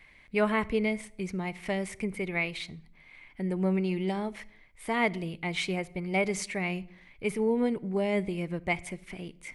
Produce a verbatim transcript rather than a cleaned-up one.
Your happiness is my first consideration, and the woman you love, sadly as she has been led astray, is a woman worthy of a better fate.